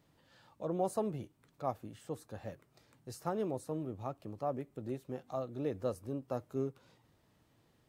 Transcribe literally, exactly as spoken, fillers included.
और मौसम भी काफ़ी शुष्क है। स्थानीय मौसम विभाग के मुताबिक प्रदेश में अगले दस दिन तक